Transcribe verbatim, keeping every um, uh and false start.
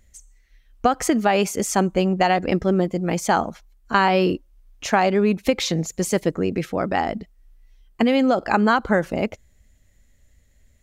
Buck's advice is something that I've implemented myself. I try to read fiction specifically before bed. And I mean, look, I'm not perfect.